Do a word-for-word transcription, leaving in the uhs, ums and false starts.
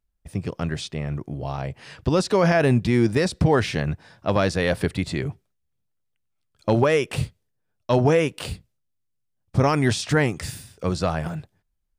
I think you'll understand why. But let's go ahead and do this portion of Isaiah fifty-two. Awake, awake, put on your strength, O Zion.